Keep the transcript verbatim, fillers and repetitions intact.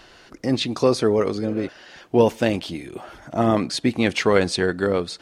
inching closer what it was going to be. Well, thank you. Um, speaking of Troy and Sierra Groves,